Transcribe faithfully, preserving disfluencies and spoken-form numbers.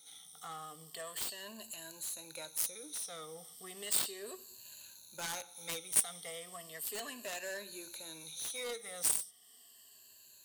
um, Doshin and Sengetsu. So we miss you, but maybe someday when you're feeling better, you can hear this